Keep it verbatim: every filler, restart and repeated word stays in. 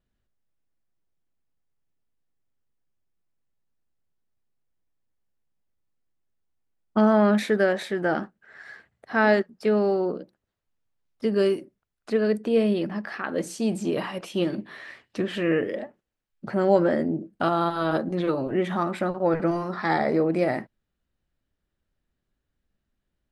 哦，是的，是的，他就这个这个电影，它卡的细节还挺，就是可能我们呃那种日常生活中还有点。